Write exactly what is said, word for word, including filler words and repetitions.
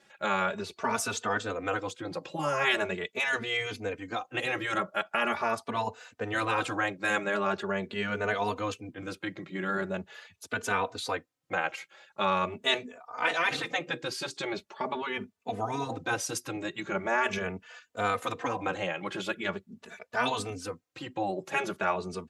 Uh, this process starts, you know, the medical students apply and then they get interviews. And then if you got an interview at a, at a hospital, then you're allowed to rank them. They're allowed to rank you. And then it all goes in, in this big computer and then it spits out this like match. Um, and I actually think that the system is probably overall the best system that you could imagine uh, for the problem at hand, which is that you have thousands of people, tens of thousands of